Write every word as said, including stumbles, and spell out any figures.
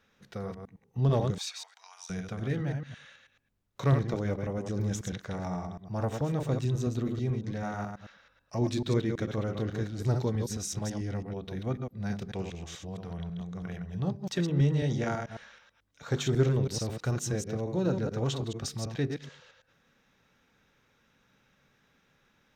Это много всего за это время. Кроме того, я проводил несколько марафонов один за другим для аудитории, которая только знакомится с моей работой. И вот на это тоже ушло довольно много времени. Но, тем не менее, я хочу вернуться в конце этого года для того, чтобы посмотреть,